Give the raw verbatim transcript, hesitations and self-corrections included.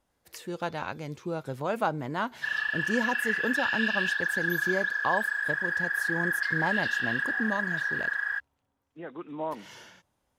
Führer der Agentur Revolvermänner und die hat sich unter anderem spezialisiert auf Reputationsmanagement. Guten Morgen, Herr Schulert. Ja, guten Morgen.